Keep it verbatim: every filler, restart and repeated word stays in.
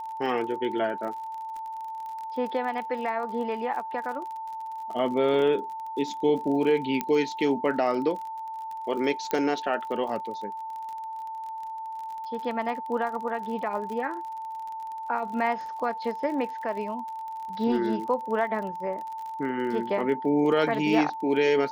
हाँ, जो पिघलाया था। ठीक है, मैंने पिघलाया हुआ घी ले लिया, अब क्या करूँ? अब इसको पूरे घी को इसके ऊपर डाल दो और मिक्स करना स्टार्ट करो हाथों से। ठीक है, मैंने पूरा का पूरा घी डाल दिया। अब मैं इसको अच्छे से मिक्स कर रही हूँ, घी घी हम्म को पूरा ढंग से। हम्म ठीक है, अभी पूरा कर घी दिया। इस पूरे